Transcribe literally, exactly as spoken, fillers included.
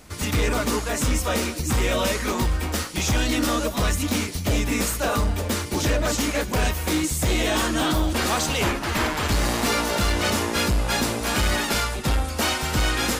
Теперь вокруг оси своей сделай круг. Еще немного пластики, и ты стал уже почти как профессионал. Пошли!